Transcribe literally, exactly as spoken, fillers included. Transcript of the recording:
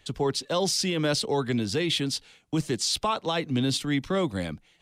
supports L C M S organizations with its Spotlight Ministry program.